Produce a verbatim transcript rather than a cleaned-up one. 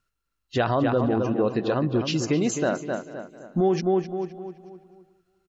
جهان و موجودات جهان دو چیز که نیستن. موج موج